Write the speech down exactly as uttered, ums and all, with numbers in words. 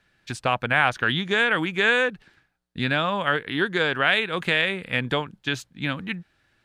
Just stop and ask, are you good? Are we good? You know, are you're good, right? Okay. And don't just, you know,